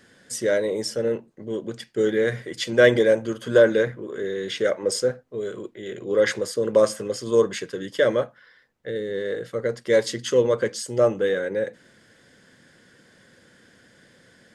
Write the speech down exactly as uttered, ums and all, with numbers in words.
Yani insanın bu, bu tip böyle içinden gelen dürtülerle e, şey yapması, e, uğraşması, onu bastırması zor bir şey tabii ki ama e, fakat gerçekçi olmak açısından da yani